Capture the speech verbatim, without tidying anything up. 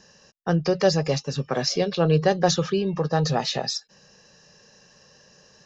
En totes aquestes operacions la unitat va sofrir importants baixes.